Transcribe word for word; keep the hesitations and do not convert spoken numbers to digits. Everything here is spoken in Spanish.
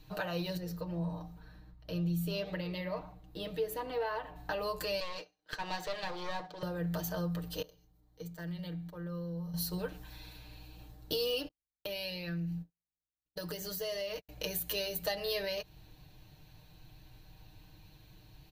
Para ellos es como en diciembre, enero, y empieza a nevar, algo que jamás en la vida pudo haber pasado porque están en el polo sur. Y eh, lo que sucede es que esta nieve